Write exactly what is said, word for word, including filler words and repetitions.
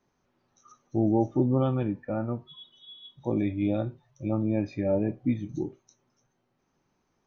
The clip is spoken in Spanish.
Jugó fútbol americano colegial en la Universidad de Pittsburgh.